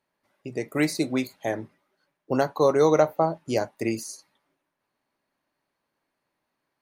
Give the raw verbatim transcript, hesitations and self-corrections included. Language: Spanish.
Y de Chrissie Whigham, una coreógrafa y actriz.